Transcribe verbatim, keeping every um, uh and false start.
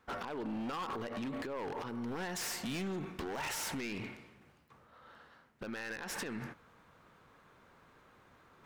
I will not let you go unless you bless me." The man asked him,